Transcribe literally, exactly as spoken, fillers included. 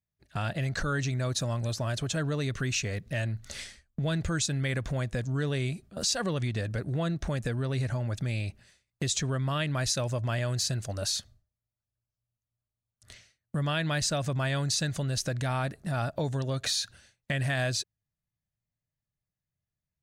uh, and encouraging notes along those lines, which I really appreciate. And one person made a point that really, several of you did, but one point that really hit home with me is to remind myself of my own sinfulness. Remind myself of my own sinfulness that God uh, overlooks and has